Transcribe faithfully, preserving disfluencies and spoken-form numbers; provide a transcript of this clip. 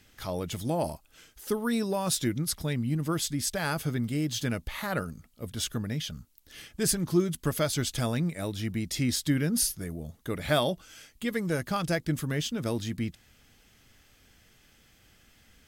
College of Law. Three law students claim university staff have engaged in a pattern of discrimination. This includes professors telling L G B T students they will go to hell, giving the contact information of L G B T